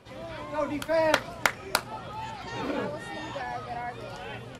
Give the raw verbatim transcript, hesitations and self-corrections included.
Go defense!